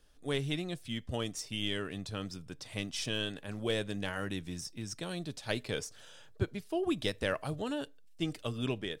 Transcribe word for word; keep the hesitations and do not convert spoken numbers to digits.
We're hitting a few points here in terms of the tension and where the narrative is is going to take us. But before we get there, I want to think a little bit